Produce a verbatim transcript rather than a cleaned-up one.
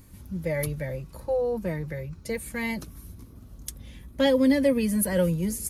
Very, very cool, very, very different. But one of the reasons I don't use